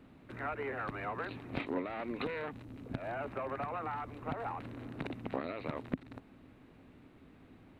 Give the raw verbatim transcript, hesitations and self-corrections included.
How do you hear me, over? Well, loud and clear. Yes, over dollar, loud and clear out. Well, that's out.